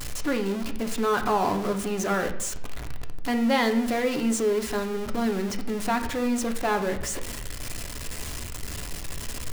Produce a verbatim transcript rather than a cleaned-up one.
three, if not all, of these arts, and then very easily found employment in factories or fabrics